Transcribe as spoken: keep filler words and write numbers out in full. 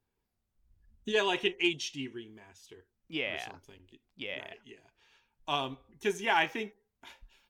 Yeah, like an H D remaster. Yeah. Or something. Yeah. Right, yeah. Um, because, yeah, I think